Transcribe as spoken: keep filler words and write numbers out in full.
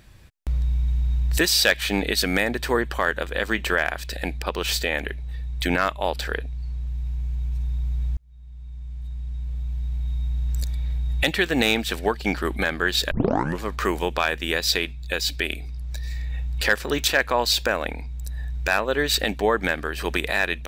This section is a mandatory part of every draft and published standard. Do not alter it. Enter the names of working group members of approval by the S A S B. Carefully check all spelling. Balloters and board members will be added